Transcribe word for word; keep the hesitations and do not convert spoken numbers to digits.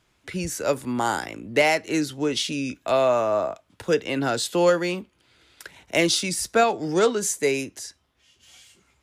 peace of mind. That is what she uh put in her story. And she spelt real estate